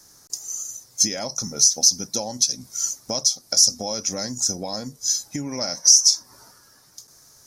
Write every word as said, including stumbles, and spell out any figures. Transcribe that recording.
The alchemist was a bit daunting, but as the boy drank the wine, he relaxed.